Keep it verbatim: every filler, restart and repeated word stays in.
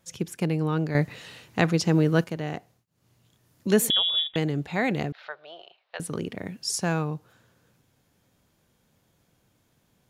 It keeps getting longer every time we look at it. This has been imperative for me as a leader. So